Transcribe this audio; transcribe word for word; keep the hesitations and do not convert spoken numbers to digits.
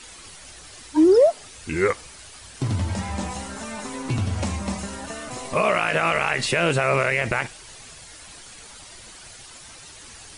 Yeah. All right, all right. Show's over. Get back.